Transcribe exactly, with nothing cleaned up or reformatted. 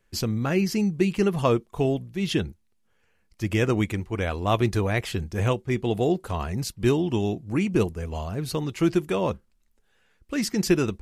this amazing beacon of hope called Vision. Together we can put our love into action to help people of all kinds build or rebuild their lives on the truth of God. Please consider the